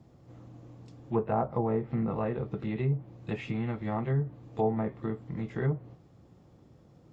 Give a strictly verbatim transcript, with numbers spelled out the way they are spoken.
Would that, away from the light of the beauty, the sheen of yonder bowl might prove me true?